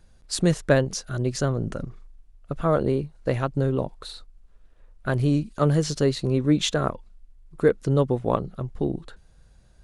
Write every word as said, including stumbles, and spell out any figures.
Smith bent and examined them. Apparently they had no locks, and he unhesitatingly reached out, gripped the knob of one and pulled.